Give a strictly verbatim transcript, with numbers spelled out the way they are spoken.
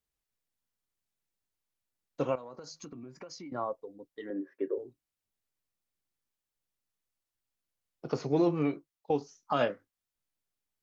だから私ちょっと難しいなと思ってるんですけど、なんかそこの部分、こう、はい。